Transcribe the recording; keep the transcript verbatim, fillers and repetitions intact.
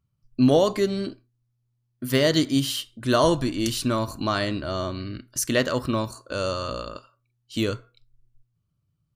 morgen werde ich, glaube ich, noch mein ähm, Skelett auch noch äh, hier